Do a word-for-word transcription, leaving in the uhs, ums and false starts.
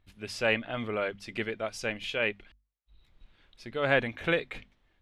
the same envelope to give it that same shape. So go ahead and click